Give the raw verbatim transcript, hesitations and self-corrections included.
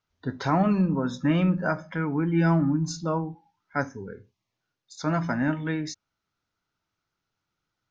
The town was named after William Winslow Hathaway, son of an early settler.